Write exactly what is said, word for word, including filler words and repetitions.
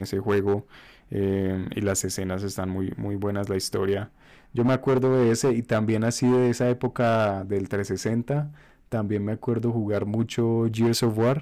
ese juego, eh, y las escenas están muy, muy buenas, la historia. Yo me acuerdo de ese, y también así de esa época del trescientos sesenta, también me acuerdo jugar mucho Gears of War,